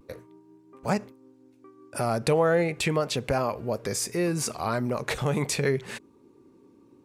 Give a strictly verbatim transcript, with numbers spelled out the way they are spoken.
What? Uh, don't worry too much about what this is. I'm not going to.